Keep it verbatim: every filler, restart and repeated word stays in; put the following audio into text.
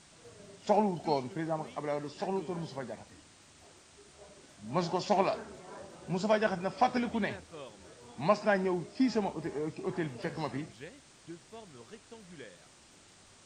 soxlawul ko woon président Abdoulaye Wade soxlawul toon Moustapha Diakhaté mas ko soxla Moustapha Diakhaté na fàttaliku ne mas naa ñëw fii sama hôtel bi fekk ma fi